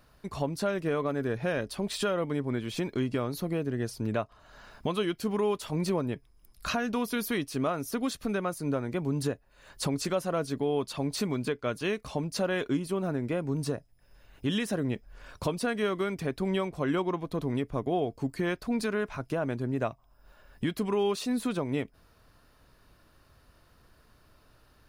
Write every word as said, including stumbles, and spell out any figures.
검찰 개혁안에 대해 청취자 여러분이 보내주신 의견 소개해드리겠습니다. 먼저 유튜브로 정지원님. 칼도 쓸 수 있지만 쓰고 싶은 데만 쓴다는 게 문제. 정치가 사라지고 정치 문제까지 검찰에 의존하는 게 문제. 일이사육님. 검찰개혁은 대통령 권력으로부터 독립하고 국회의 통제를 받게 하면 됩니다. 유튜브로 신수정님.